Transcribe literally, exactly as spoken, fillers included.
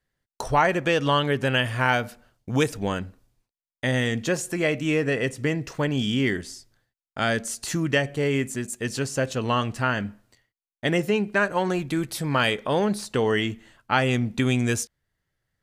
quite a bit longer than I have with one. And just the idea that it's been twenty years, uh, it's two decades, it's, it's just such a long time. And I think not only due to my own story, I am doing this,